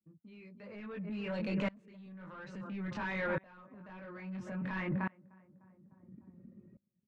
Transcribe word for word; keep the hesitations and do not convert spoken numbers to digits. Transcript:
You, it would be like against the universe if you retire without without a ring of some kind.